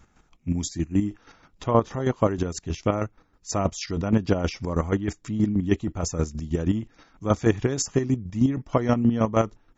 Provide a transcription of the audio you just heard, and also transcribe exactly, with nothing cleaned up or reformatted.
موسیقی، تئاترهای خارج از کشور، ثبت شدن جشنواره‌های فیلم یکی پس از دیگری و فهرست خیلی دیر پایان می‌یابد